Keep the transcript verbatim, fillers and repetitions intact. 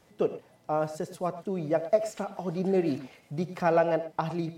uh, sesuatu yang extraordinary di kalangan ahli